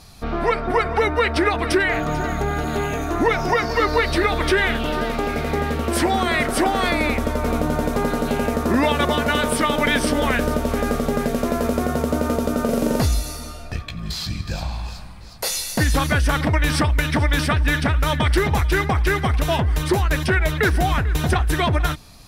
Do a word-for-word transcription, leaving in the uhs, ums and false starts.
We're, we're, we're waking up again. We're, we're, we're waking up again. Time, time. Right about that time with this one. Beat up that shot, come on in shot, me, come on in shot, you can't now back you, back you, back you, back you, come on. Trying to get it before. Tap to go up and that.